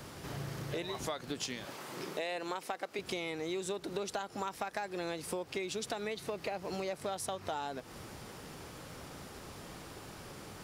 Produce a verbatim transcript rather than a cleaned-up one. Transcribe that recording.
Ele... Qual faca tu tinha? Era uma faca pequena e os outros dois estavam com uma faca grande. Foi que, justamente foi que a mulher foi assaltada.